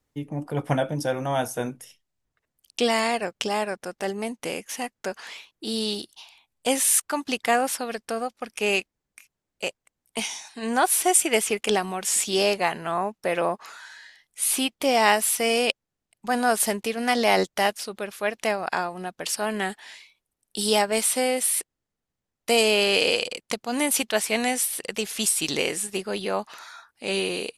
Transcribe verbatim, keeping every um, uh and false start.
Y como que lo pone a pensar uno bastante. Claro, claro, totalmente, exacto. Y es complicado sobre todo porque, eh, no sé si decir que el amor ciega, ¿no? Pero sí te hace, bueno, sentir una lealtad súper fuerte a, a una persona y a veces te, te pone en situaciones difíciles, digo yo.